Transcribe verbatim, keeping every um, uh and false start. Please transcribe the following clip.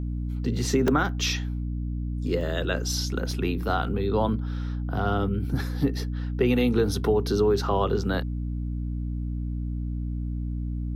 Did you see the match? Yeah, let's let's leave that and move on. Um, being an England supporter is always hard, isn't it?